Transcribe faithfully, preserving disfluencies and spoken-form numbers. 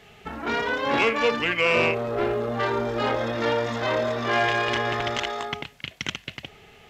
In the cleanup.